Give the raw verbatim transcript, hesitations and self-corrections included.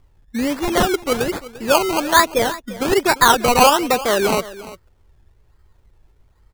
New Zealand police यौन हमला के दीर्घ आ डरावन बतौलक।